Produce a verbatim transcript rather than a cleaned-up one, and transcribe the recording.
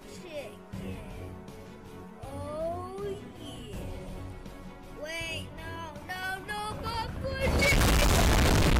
chicken. Oh yeah. Wait, no, no, no, popcorn chicken.